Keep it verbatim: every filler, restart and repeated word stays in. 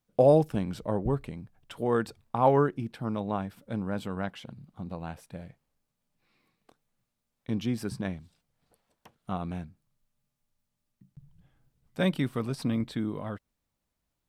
all things are working towards our eternal life and resurrection on the last day. In Jesus' name, amen. Thank you for listening to our